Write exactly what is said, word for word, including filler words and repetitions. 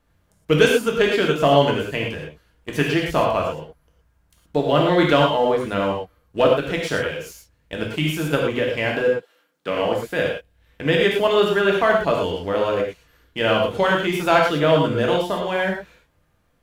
But this is the picture that Solomon has painted. It's a jigsaw puzzle, but one where we don't always know what the picture is, and the pieces that we get handed don't always fit. And maybe it's one of those really hard puzzles where, like, you know, the corner pieces actually go in the middle somewhere,